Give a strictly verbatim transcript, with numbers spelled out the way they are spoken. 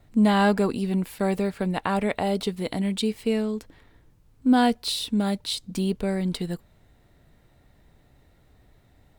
Now go even further from the outer edge of the energy field, much, much deeper into the